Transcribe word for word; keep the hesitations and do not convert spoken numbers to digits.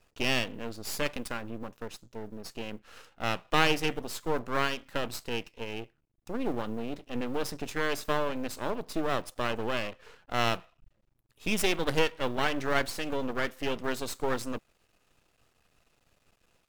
again. That was the second time he went first and third in this game. Uh, Baez able to score. Bryant. Cubs take a three to one lead. And then Wilson Contreras following this, all with two outs, by the way. Uh, he's able to hit a line drive single in the right field. Rizzo scores in the